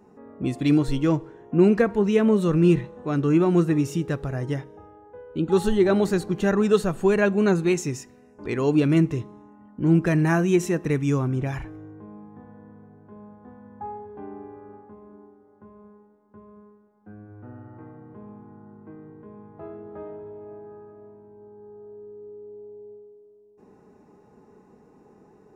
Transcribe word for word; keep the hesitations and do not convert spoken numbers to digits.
Mis primos y yo nunca podíamos dormir cuando íbamos de visita para allá. Incluso llegamos a escuchar ruidos afuera algunas veces, pero obviamente nunca nadie se atrevió a mirar.